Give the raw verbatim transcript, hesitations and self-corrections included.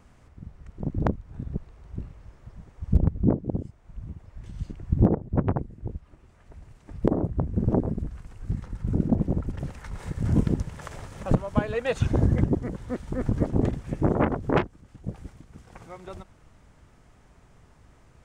Bij limit.